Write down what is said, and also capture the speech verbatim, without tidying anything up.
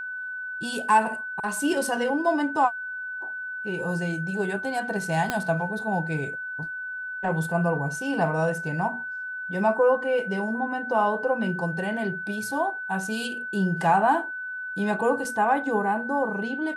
Y a- así, o sea, de un momento a que, o sea, digo, yo tenía trece años, tampoco es como que estaba buscando algo así, la verdad es que no. Yo me acuerdo que de un momento a otro me encontré en el piso, así hincada, y me acuerdo que estaba llorando horrible.